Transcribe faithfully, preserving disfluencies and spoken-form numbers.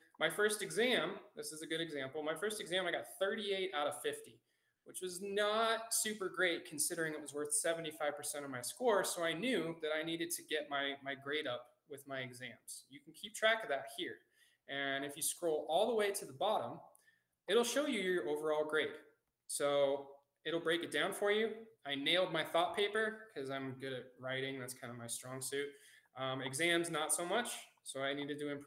my first exam, this is a good example. My first exam, I got thirty-eight out of fifty, which was not super great considering it was worth seventy-five percent of my score. So I knew that I needed to get my, my grade up with my exams. You can keep track of that here. And if you scroll all the way to the bottom, it'll show you your overall grade. So it'll break it down for you. I nailed my thought paper because I'm good at writing. That's kind of my strong suit. Um, exams, not so much. So I needed to improve.